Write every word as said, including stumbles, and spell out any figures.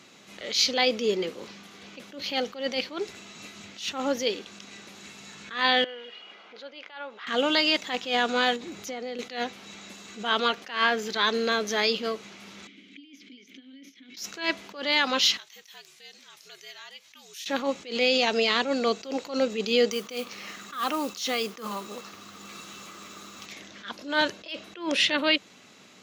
সেলাই দিয়ে নেব। একটু খেয়াল করে দেখুন, সহজেই। আর যদি কারো ভালো লেগে থাকে আমার চ্যানেলটা বা আমার কাজ, রান্না, যাই হোক, প্লিজ প্লিজ তাহলে সাবস্ক্রাইব করে আমার সাথে থাকবেন। আপনাদের আরেকটু উৎসাহ পেলেই আমি আরও নতুন কোনো ভিডিও দিতে আরও উৎসাহিত হব। আপনার একটু উৎসাহই